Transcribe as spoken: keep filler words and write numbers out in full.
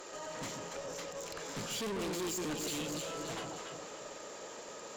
Фильм иди смотреть.